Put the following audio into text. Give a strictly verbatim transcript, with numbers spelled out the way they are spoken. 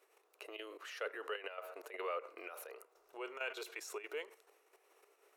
Can you shut your brain off and think about nothing? Wouldn't that just be sleeping?